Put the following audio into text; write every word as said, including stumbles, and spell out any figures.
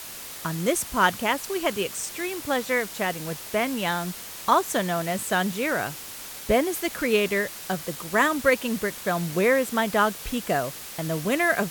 On this podcast, we had the extreme pleasure of chatting with Ben Young, also known as Sanjira. Ben is the creator of the groundbreaking brick film Where Is My Dog Pico and the winner of